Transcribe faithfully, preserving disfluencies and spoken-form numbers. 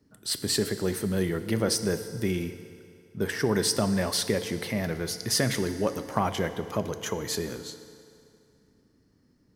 specifically familiar, give us the the the shortest thumbnail sketch you can of essentially what the project of public choice is.